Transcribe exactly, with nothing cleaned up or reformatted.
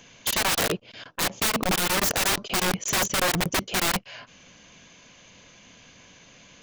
Charlie, I think Ma's okay, since they live in decay.